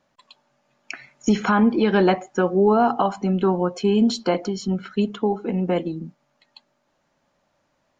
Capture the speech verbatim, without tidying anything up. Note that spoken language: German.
Sie fand ihre letzte Ruhe auf dem Dorotheenstädtischen Friedhof in Berlin.